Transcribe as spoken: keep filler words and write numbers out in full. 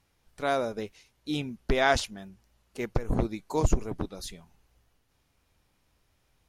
entrada de impeachment que perjudicó su reputación.